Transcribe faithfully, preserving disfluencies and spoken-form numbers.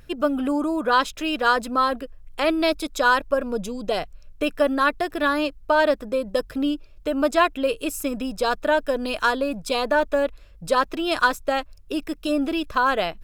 दिल्ली बंगलुरु राश्ट्री राजमार्ग ऐन्नऐच्च चार पर मजूद ऐ ते कर्नाटक राहें भारत दे दक्खनी ते मझाटले हिस्सें दी जातरा करने आह्‌ले जैदातर जात्तरियें आस्तै इक केंदरी थाह्‌र ऐ।